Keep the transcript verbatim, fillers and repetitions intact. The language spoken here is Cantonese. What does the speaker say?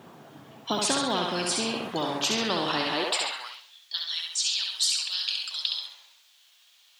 學生話佢知黃珠路係喺屯門，但係唔知有冇小巴經嗰度。